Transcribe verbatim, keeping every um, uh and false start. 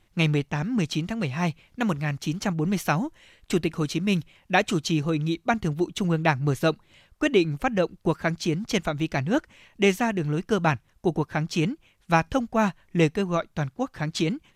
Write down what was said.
Ngày mười tám mười chín tháng mười hai năm một nghìn chín trăm bốn mươi sáu, Chủ tịch Hồ Chí Minh đã chủ trì hội nghị Ban Thường vụ Trung ương Đảng mở rộng, quyết định phát động cuộc kháng chiến trên phạm vi cả nước, đề ra đường lối cơ bản của cuộc kháng chiến và thông qua lời kêu gọi toàn quốc kháng chiến